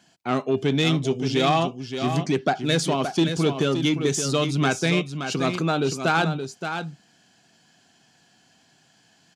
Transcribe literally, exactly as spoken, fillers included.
un opening un du Rouge et Or. J'ai vu que les patinets sont en file pour le tailgate dès six heures du matin. Je suis rentré dans le stade.